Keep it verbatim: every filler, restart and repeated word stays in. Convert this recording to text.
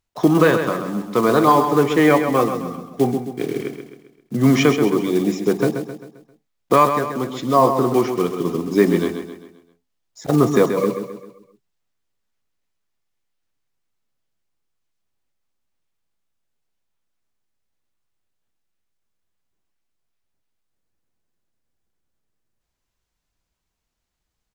Kumda yatardım muhtemelen. Altına bir şey yapmazdım. Kum e, yumuşak olur yine nispeten. Rahat yatmak için de altını boş bırakırdım zemine. Sen nasıl yapardın?